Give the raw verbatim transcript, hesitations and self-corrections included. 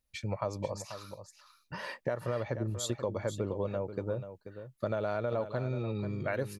مش المحاسبة أصلا. تعرف إن أنا بحب الموسيقى وبحب الغنى وكده. فأنا لا أنا لو كان عرفت